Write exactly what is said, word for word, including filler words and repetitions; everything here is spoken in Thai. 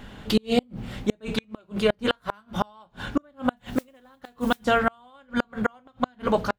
กินอย่าไปกินบ่อยคุณกินอาทิตย์ละครั้งพอรู้ไหมทำไมไม่งั้นในร่างกายคุณมันจะร้อนเวลามันร้อนมากๆในระบบขับ